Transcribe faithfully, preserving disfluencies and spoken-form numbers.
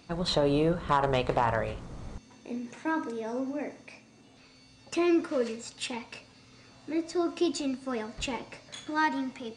I will show you how to make a battery. And probably it'll work. Ten quarters, check. Metal kitchen foil, check. Blotting paper.